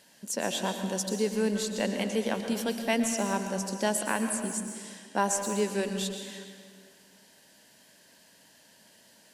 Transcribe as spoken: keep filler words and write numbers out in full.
zu erschaffen, dass du dir wünschst, dann endlich auch die Frequenz zu haben, dass du das anziehst, was du dir wünschst.